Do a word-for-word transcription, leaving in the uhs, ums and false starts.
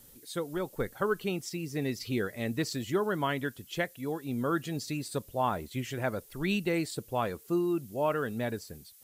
So real quick, hurricane season is here, and this is your reminder to check your emergency supplies. You should have a three-day supply of food, water, and medicines.